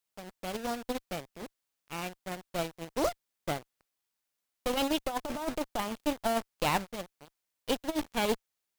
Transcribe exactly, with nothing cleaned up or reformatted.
from cell one to cell two and from cell two to cell four. So when we talk about the function of gap junction, it will help